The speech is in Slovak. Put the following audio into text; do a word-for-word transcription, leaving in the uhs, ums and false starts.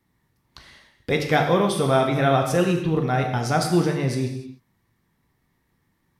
Peťka Orosová vyhrala celý turnaj a zaslúžene získala